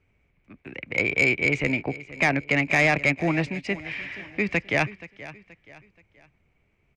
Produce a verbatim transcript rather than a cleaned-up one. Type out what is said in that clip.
ei, ei, ei se niinku käänny kenenkään järkeen, kunnes nyt sitten yhtäkkiä